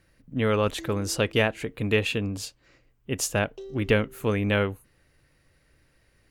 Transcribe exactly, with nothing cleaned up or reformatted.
neurological and psychiatric conditions, it's that we don't fully know